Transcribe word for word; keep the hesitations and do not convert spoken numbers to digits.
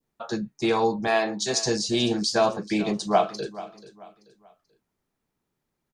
the old man just as he himself had been interrupted.